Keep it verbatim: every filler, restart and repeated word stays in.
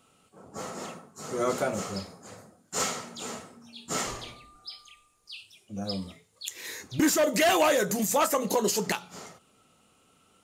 Kuweka no. Bishop Gay why you do fast some call so that